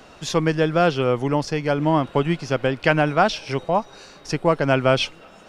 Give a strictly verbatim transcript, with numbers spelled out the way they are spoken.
Sommet de l'élevage, vous lancez également un produit qui s'appelle Canal Vache, je crois. C'est quoi Canal Vache?